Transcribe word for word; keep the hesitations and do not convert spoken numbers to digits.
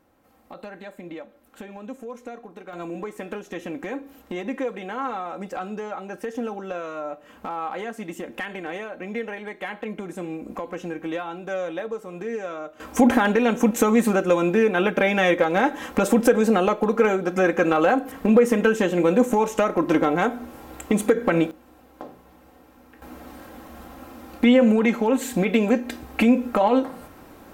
Authority of India. So இவங்க வந்து four star கொடுத்துருக்காங்க மும்பை சென்ட்ரல் ஸ்டேஷனுக்கு. எதுக்கு அப்படின்னா மீன்ஸ் அந்த அங்கே ஸ்டேஷனில் உள்ள ஐஆர்சிடிசி கேன்டீன் ஐயா Indian railway catering tourism corporation இருக்கு இல்லையா, அந்த லேபர்ஸ் வந்து food handle and food service விதத்தில் வந்து நல்ல ட்ரெயின் ஆகிருக்காங்க. ப்ளஸ் ஃபுட் சர்வீஸ் நல்லா கொடுக்குற விதத்தில் இருக்கிறதுனால மும்பை சென்ட்ரல் ஸ்டேஷனுக்கு வந்து ஃபோர் ஸ்டார் கொடுத்துருக்காங்க இன்ஸ்பெக்ட் பண்ணி. PM Modi holes meeting with king call